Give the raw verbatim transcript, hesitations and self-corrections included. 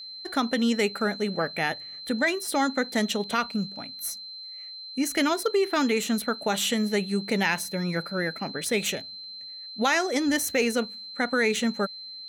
the company they currently work at to brainstorm potential talking points. These can also be foundations for questions that you can ask during your career conversation. While in this phase of preparation for